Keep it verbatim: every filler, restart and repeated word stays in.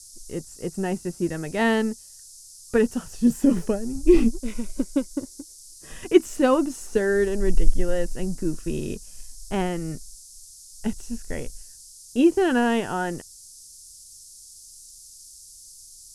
it's it's nice to see them again, but it's also just so funny. It's so absurd and ridiculous and goofy, and it's just great. Ethan and I on